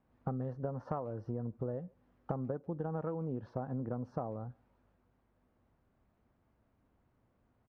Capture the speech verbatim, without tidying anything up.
A més d'en sales i en ple, també podran reunir-se en gran sala.